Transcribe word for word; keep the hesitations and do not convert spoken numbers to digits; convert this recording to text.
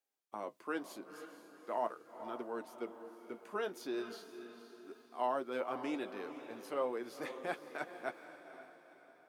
uh, prince's daughter. In other words, the, the princes are the Aminadab. And so it's